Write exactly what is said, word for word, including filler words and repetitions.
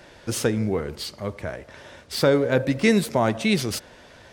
The same words. Okay. So it begins by Jesus